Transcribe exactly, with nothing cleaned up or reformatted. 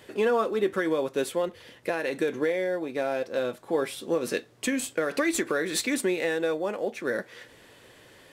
You know what? We did pretty well with this one. Got a good rare. We got, uh, of course, what was it? Two or three super rares, excuse me, and uh, one ultra rare.